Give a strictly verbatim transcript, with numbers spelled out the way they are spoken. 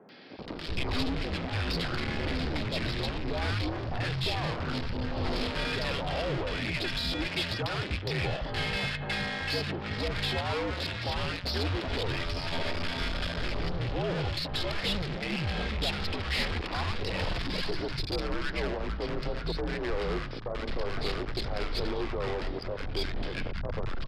Logo of the